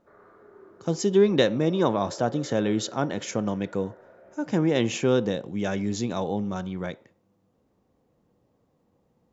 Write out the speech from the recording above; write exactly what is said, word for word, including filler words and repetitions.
considering that many of our starting salaries aren't astronomical, how can we ensure that we are using our own money right